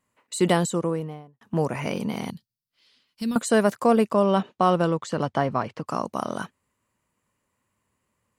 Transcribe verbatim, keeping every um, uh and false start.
sydänsuruineen, murheineen. He maksoivat kolikolla, palveluksella tai vaihtokaupalla.